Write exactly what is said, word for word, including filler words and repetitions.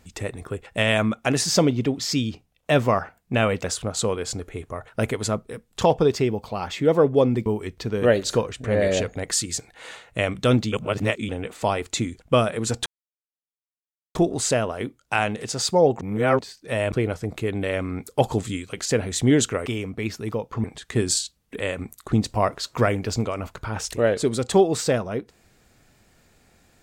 technically. Um, and this is something you don't see ever nowadays. When I saw this in the paper, like it was a, a top of the table clash. Whoever won the voted to the right. Scottish Premiership yeah, yeah. next season. Um, Dundee won net union at five two, but it was a t- total sellout, and it's a small ground. We are um, playing, I think, in um, Ochilview, like Stenhousemuir's ground. Game basically got promoted because um, Queen's Park's ground hasn't got enough capacity. Right. So it was a total sellout.